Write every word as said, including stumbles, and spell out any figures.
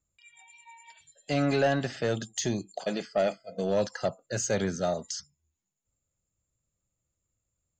England failed to qualify for the World Cup as a result.